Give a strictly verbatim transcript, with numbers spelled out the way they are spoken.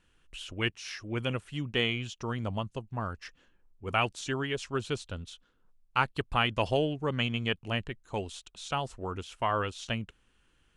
which, within a few days during the month of March, without serious resistance, occupied the whole remaining Atlantic coast southward as far as Saint